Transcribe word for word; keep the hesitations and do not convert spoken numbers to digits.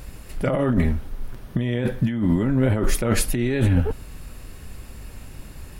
Dag med duren ved högstagstider.